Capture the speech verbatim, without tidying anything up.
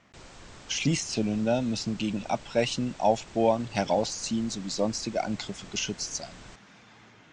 Schließzylinder müssen gegen Abbrechen, Aufbohren, Herausziehen sowie sonstige Angriffe geschützt sein.